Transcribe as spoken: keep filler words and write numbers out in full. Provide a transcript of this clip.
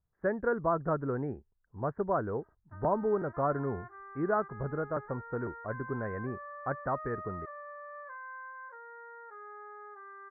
Central బాగ్దాద్లోని మసబాలో bomb ఉన్న కారును Iraq భద్రతా సంస్థలు అడ్డుకున్నాయని అట్టా పేర్కొంది.